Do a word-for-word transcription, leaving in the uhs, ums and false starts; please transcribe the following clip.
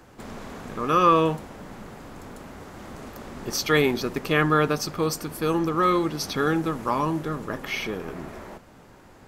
I don't know. It's strange that the camera that's supposed to film the road is turned the wrong direction.